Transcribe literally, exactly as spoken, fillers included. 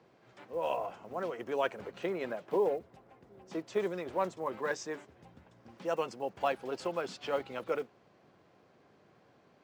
Oh, I wonder what you'd be like in a bikini in that pool. See, two different things. One's more aggressive, the other one's more playful. It's almost joking. I've got to